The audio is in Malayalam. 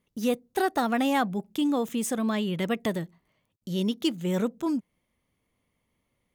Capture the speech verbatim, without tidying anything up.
എത്ര തവണയാ ബുക്കിംഗ് ഓഫീസറുമായി ഇടപെട്ടത്, എനിക്ക് വെറുപ്പും